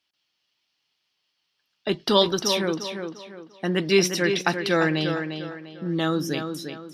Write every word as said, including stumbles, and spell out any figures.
I told the truth, and the district attorney knows it.